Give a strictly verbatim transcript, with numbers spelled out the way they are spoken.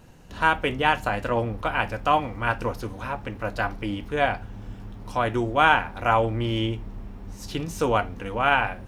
ถ้าเป็นญาติสายตรงก็อาจจะต้องมาตรวจสุขภาพเป็นประจำปีเพื่อคอยดูว่าเรามีชิ้นส่วนหรือว่า